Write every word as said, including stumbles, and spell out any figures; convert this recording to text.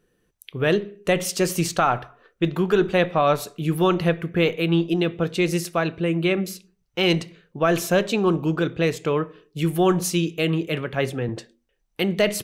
Well, that's just the start. With Google Play Pass, you won't have to pay any in-app purchases while playing games, and while searching on Google Play Store, you won't see any advertisement. And that's